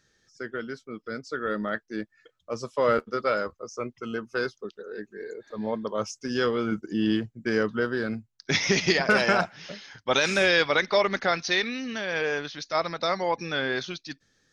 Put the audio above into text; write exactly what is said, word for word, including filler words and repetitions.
så kan jeg lige smide på Instagram-agtigt, og så får jeg det der, og sendt det lige på Facebook, jeg virkelig, så Morten, der bare stiger ud i det oblivion. ja, ja, ja. Hvordan, øh, hvordan går det med karantænen, øh, hvis vi starter med dig, Morten? Jeg synes, dit